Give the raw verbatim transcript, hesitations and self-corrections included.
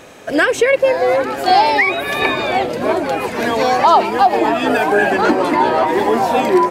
No, sure came from. Oh, oh.